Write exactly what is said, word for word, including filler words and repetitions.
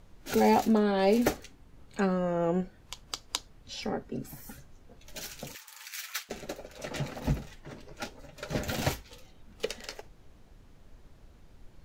grab my um, Sharpies.